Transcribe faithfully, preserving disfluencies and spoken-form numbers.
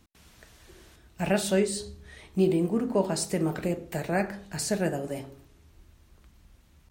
Arrazoiz, nire inguruko gazte magrebtarrak haserre daude.